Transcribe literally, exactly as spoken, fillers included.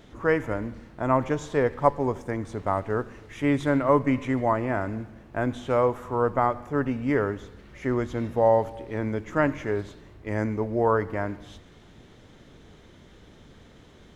Craven, and I'll just say a couple of things about her. She's an O B G Y N, and so for about thirty years, she was involved in the trenches in the war against